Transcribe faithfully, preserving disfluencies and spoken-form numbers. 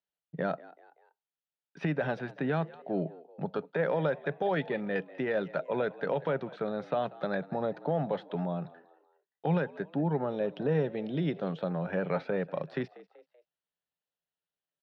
Ja siitähän se sitten jatkuu, mutta te olette poikenneet tieltä, olette opetuksellen saattaneet monet kompastumaan, olette turvanneet Leevin liiton, sanoi herra Sebaot. Siis